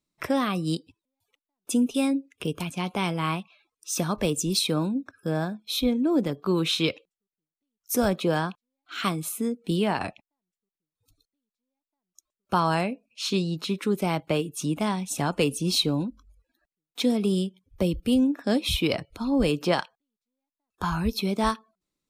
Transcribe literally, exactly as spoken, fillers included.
柯阿姨，今天给大家带来小北极熊和驯鹿的故事，作者汉斯·比尔。宝儿是一只住在北极的小北极熊，这里被冰和雪包围着。宝儿觉得